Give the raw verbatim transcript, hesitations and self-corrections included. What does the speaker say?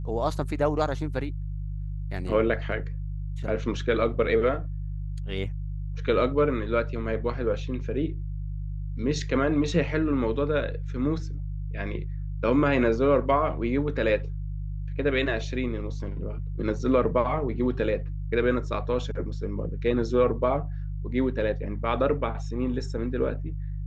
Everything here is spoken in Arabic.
هو اصلا في دوري واحد وعشرين فريق يعني. هقول لك حاجه، عشان عارف المشكله الاكبر ايه بقى؟ ايه؟ المشكله الاكبر ان دلوقتي هم هيبقوا واحد وعشرين فريق، مش كمان مش هيحلوا الموضوع ده في موسم يعني. ده هم هينزلوا اربعه ويجيبوا ثلاثه، فكده بقينا عشرين الموسم اللي بعده، وينزلوا اربعه ويجيبوا ثلاثه، كده بقينا تسعتاشر الموسم اللي بعده، كده ينزلوا اربعه ويجيبوا ثلاثه. يعني بعد اربع سنين لسه من دلوقتي